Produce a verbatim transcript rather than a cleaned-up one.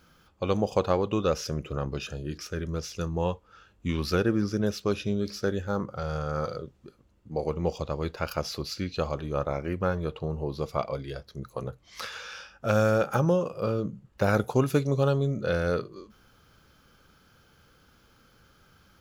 حالا مخاطبا دو دسته میتونن باشن، یک سری مثل ما یوزر بیزینس باشیم، یک سری هم با قول مخاطبای تخصصی که حالا یا رقیبن یا تو اون حوزه فعالیت میکنن. اما در کل فکر میکنم این